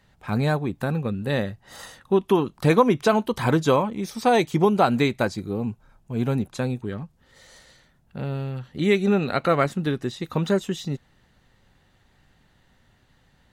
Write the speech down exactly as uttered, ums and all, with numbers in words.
방해하고 있다는 건데 그것도 대검 입장은 또 다르죠. 이 수사에 기본도 안 돼 있다 지금 뭐 이런 입장이고요. 어, 이 얘기는 아까 말씀드렸듯이 검찰 출신이